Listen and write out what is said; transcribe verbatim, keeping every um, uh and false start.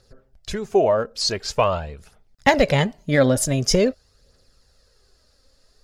two four six five. And again, you're listening to